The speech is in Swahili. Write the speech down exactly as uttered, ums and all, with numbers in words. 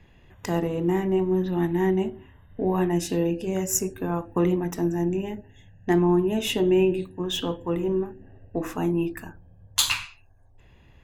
Tarehe nane mwezi wa nane huwa anasherehekea siku ya wakulima Tanzania, na maonyesho mengi kuhusu wakulima hufanyika.